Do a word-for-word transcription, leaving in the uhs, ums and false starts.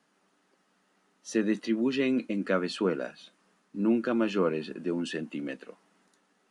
Se distribuyen en cabezuelas, nunca mayores de un centímetro.